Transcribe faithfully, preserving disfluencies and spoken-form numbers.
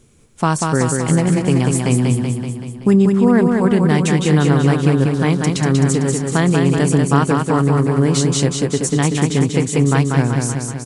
phosphorus, and everything else they name. When you pour imported nitrogen on a legume, the plant determines it as plenty and doesn't bother forming a relationship with its nitrogen-fixing microbes.